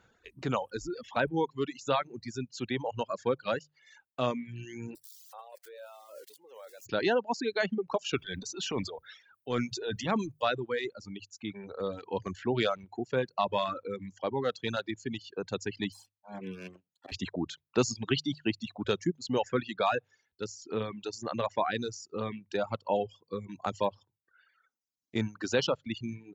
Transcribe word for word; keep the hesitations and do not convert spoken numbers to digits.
Genau, es ist Freiburg, würde ich sagen, und die sind zudem auch noch erfolgreich. Ähm, aber das muss aber ganz klar. Ja, da brauchst du ja gar nicht mit dem Kopf schütteln, das ist schon so. Und äh, die haben, by the way, also nichts gegen äh, euren Florian Kohfeldt, aber ähm, Freiburger Trainer, den finde ich äh, tatsächlich ähm, richtig gut. Das ist ein richtig, richtig guter Typ. Ist mir auch völlig egal, dass, ähm, dass es ein anderer Verein ist. Ähm, der hat auch ähm, einfach in gesellschaftlichen